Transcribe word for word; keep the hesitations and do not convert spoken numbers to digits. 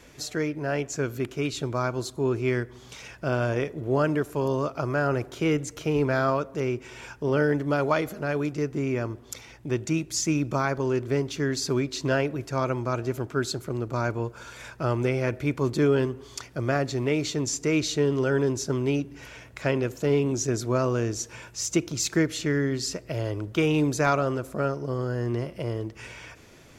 Straight nights of Vacation Bible School here. Uh, wonderful amount of kids came out. They learned, my wife and I, we did the um, the deep sea Bible adventures. So each night we taught them about a different person from the Bible. Um, they had people doing imagination station, learning some neat kind of things, as well as sticky scriptures and games out on the front lawn. And